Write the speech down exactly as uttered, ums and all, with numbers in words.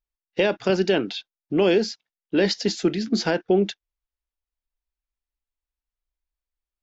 Herr Präsident, Neues lässt sich zu diesem Zeitpunkt